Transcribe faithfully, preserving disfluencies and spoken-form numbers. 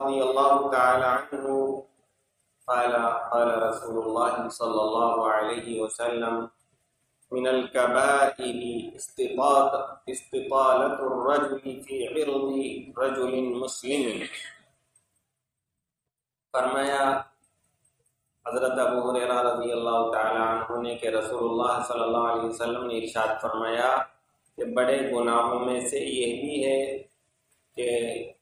رضي الله تعالى عنه قال قال رسول الله صلى الله عليه وسلم من الكبائر استطالة الرجل في عرض رجل مسلم. फरमाया हज़रत अबू हुरैरा रज़ियल्लाहु ताला अन्हु ने कि रसूलुल्लाह सल्लल्लाहु अलैहि वसल्लम ने इरशाद फरमाया कि बड़े गुनाहों में से यह भी है कि